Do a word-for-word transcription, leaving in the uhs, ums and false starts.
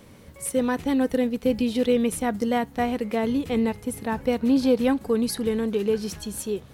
Ce matin, notre invité du jour est M. Abdoulaye Taher Gali, un artiste rappeur nigérien connu sous le nom de Le Justicier.